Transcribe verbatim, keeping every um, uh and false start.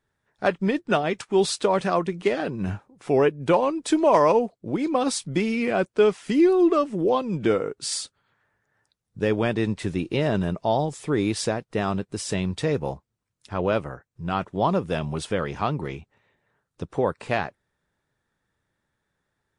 At midnight we'll start out again, for at dawn tomorrow we must be at the Field of Wonders." They went into the inn and all three sat down at the same table. However, not one of them was very hungry. The poor Cat